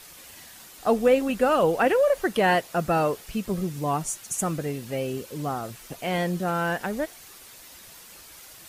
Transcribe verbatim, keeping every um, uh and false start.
away we go. I don't want to forget about people who've lost somebody they love. And uh, I read